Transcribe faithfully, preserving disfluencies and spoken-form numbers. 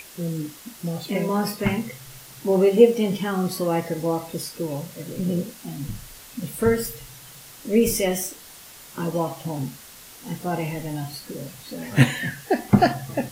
in Moss Bank. In Moss Bank. Well, we lived in town, so I could walk to school every day. Mm-hmm. And the first recess, I walked home. I thought I had enough school. So.